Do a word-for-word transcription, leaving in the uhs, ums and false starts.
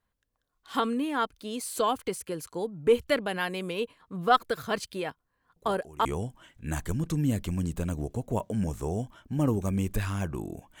हमने आपकी soft skills को बेहतर बनाने में वक़्त खर्च किया और Ũkũũrio, nake mũtumia akĩmũnyiita na guoko kwa ũmotho marũgamĩte handũ.